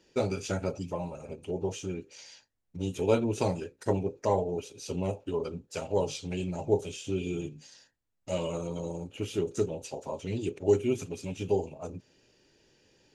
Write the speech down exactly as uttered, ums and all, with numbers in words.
这样的乡下地方呢，很多都是你走在路上也看不到什么有人讲话的声音啊，或者是呃，就是有这种嘈杂声音，也不会，就是什么东西都很安。